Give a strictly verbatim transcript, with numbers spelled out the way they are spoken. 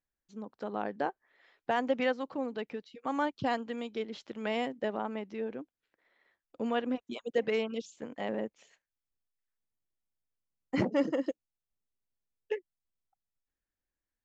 noktalarda. Ben de biraz o konuda kötüyüm ama kendimi geliştirmeye devam ediyorum. Umarım hediyemi de beğenirsin. Evet.